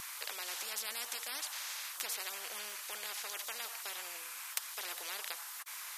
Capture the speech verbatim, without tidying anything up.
malalties genètiques, que serà un, un punt a favor per la, per, per la comarca.